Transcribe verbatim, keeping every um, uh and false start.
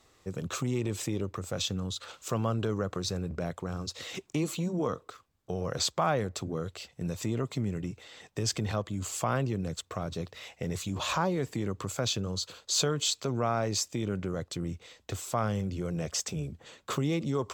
and creative theater professionals from underrepresented backgrounds. If you work or aspire to work in the theater community, this can help you find your next project. And if you hire theater professionals, search the Rise Theater Directory to find your next team. Create your